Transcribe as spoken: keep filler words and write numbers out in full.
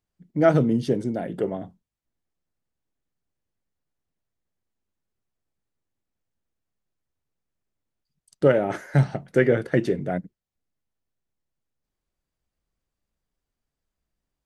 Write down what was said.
应该很明显是哪一个吗？对啊，这个太简单。